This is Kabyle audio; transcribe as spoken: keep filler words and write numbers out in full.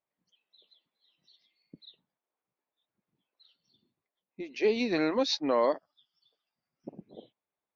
Yeǧǧa-yi d lmeṣnuɛ.